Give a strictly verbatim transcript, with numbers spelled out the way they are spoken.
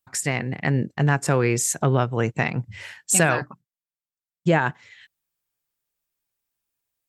boxed in, and, and that's always a lovely thing. So exactly. yeah.